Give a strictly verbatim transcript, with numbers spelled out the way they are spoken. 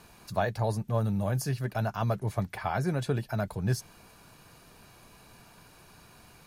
zweitausendneunundneunzig wirkt eine Armbanduhr von Casio natürlich anachronistisch.